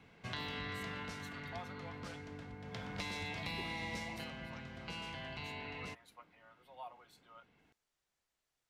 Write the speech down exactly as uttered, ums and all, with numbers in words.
Pause it real quick. There's a lot of ways to do it.